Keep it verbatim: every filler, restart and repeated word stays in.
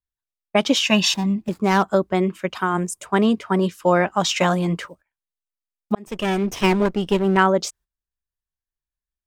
Registration is now open for Tom's twenty twenty-four Australian tour. Once again, Tom will be giving knowledge